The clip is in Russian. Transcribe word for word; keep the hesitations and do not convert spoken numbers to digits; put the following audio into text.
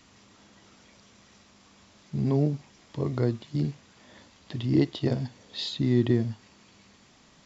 ну погоди третья серия